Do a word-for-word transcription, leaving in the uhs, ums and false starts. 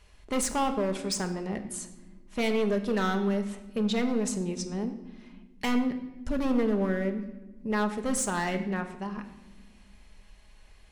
They squabbled for some minutes, Fanny looking on with ingenuous amusement, and putting in a word, now for this side, now for that.